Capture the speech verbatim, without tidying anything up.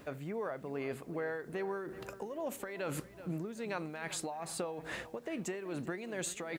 a viewer, I believe, where they were a little afraid of losing on the max loss. So what they did was bring in their strike